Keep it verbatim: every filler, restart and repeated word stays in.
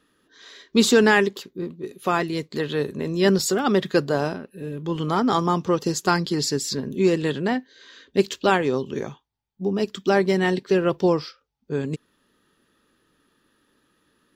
Misyonerlik faaliyetlerinin yanı sıra Amerika'da bulunan Alman Protestan Kilisesi'nin üyelerine mektuplar yolluyor. Bu mektuplar genellikle rapor